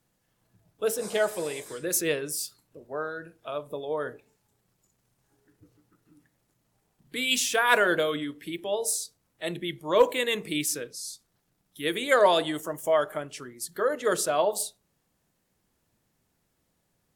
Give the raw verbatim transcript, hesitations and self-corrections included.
Listen carefully, for this is the word of the Lord. Be shattered, O you peoples, and be broken in pieces. Give ear, all you from far countries. Gird yourselves.